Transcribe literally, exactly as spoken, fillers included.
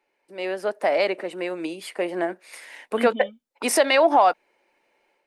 meio esotéricas, meio místicas, né? Porque uhum. eu, isso é meio um hobby.